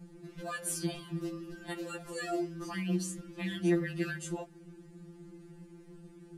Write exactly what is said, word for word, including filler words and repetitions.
What steam and what glue claims and your regular tool?